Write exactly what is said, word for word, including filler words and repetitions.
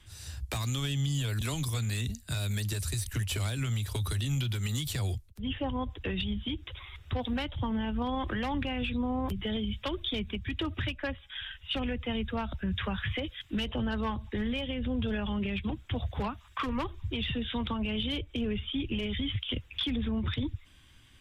par Noémie Langrenet, médiatrice culturelle au micro-colline de Dominique Hérault. Différentes visites pour mettre en avant l'engagement des résistants qui a été plutôt précoce sur le territoire euh, touarçais, mettre en avant les raisons de leur engagement, pourquoi, comment ils se sont engagés et aussi les risques qu'ils ont pris.